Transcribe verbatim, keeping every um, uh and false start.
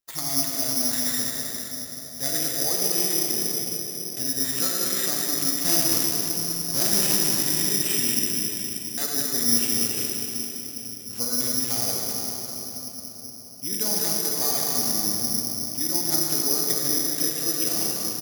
You don't have to buy from me. You don't have to work at any particular job.